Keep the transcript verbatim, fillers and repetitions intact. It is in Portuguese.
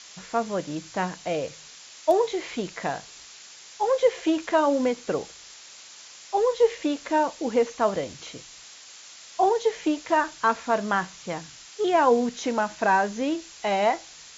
A favorita é: onde fica? Onde fica o metrô? Onde fica o restaurante? Onde fica a farmácia? E a última frase é: